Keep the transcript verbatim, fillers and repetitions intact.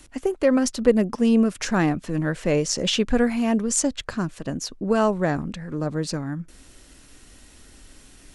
I think there must have been a gleam of triumph in her face as she put her hand with such confidence well round her lover's arm.